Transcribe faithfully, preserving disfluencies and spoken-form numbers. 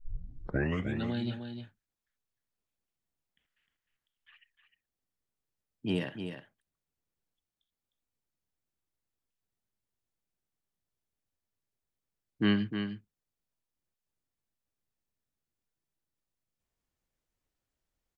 namanya. Iya, iya. Hmm, hmm.